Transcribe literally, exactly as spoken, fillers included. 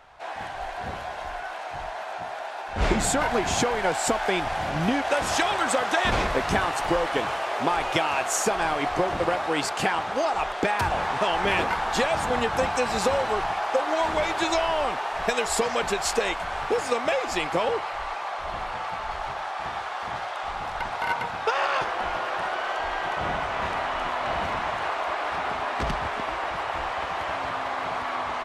He's certainly showing us something new. The shoulders are down. The count's broken. My God, somehow he broke the referee's count. What a battle. Oh, man, just when you think this is over, the war wages on. And there's so much at stake. This is amazing, Cole. Ah!